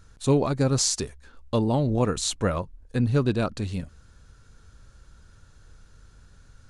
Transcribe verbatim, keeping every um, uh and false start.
So I got a stick, a long water sprout, and held it out to him.